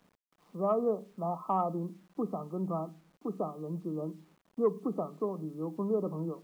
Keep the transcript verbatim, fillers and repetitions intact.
十二月来哈尔滨不想跟团、不想人挤人、又不想做旅游攻略的朋友，